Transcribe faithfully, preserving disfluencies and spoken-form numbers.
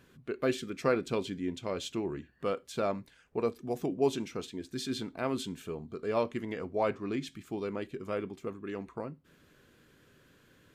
but basically the trailer tells you the entire story. But um, what, I th- what I thought was interesting is this is an Amazon film, but they are giving it a wide release before they make it available to everybody on Prime.